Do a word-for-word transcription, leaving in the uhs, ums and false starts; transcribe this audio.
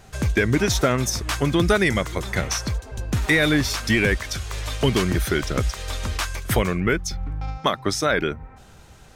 Der Mittelstands- und Unternehmer-Podcast. Ehrlich, direkt und ungefiltert. Von und mit Markus Seidel.